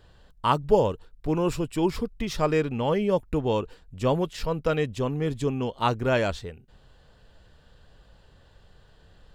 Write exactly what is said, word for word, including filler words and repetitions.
আকবর পনেরোশো চৌষট্টি সালের নয়ই অক্টোবর যমজ সন্তানের জন্মের জন্য আগ্রায় আসেন।